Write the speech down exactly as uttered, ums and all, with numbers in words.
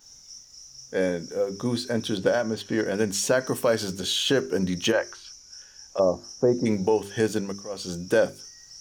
And uh, Goose enters the atmosphere and then sacrifices the ship and dejects, uh, faking both his and Macross's death.